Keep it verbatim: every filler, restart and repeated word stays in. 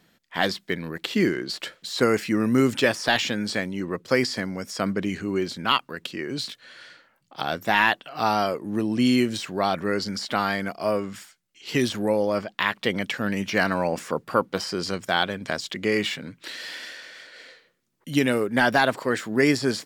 has been recused. So if you remove Jeff Sessions and you replace him with somebody who is not recused, uh, that uh, relieves Rod Rosenstein of his role of acting attorney general for purposes of that investigation. You know, now that, of course, raises